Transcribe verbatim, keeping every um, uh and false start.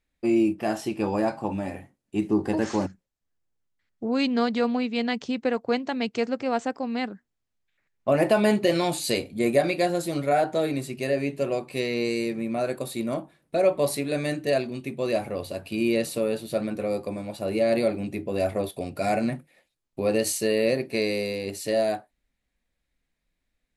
Y casi que voy a comer. ¿Y tú qué te Uf, cuentas? uy, no, yo muy bien aquí, pero cuéntame, ¿qué es lo que vas a comer? Honestamente no sé. Llegué a mi casa hace un rato y ni siquiera he visto lo que mi madre cocinó, pero posiblemente algún tipo de arroz. Aquí eso es usualmente lo que comemos a diario, algún tipo de arroz con carne. Puede ser que sea